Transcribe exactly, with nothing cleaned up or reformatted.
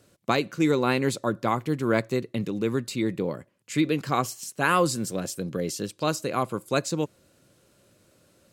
Bite Clear aligners are doctor-directed and delivered to your door. Treatment costs thousands less than braces, plus they offer flexible...